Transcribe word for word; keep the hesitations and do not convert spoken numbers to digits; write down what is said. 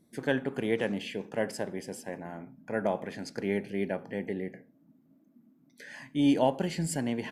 difficult to create an issue. CRUD services అయినా CRUD operations create, read, update, delete. ఈ operations అనేవి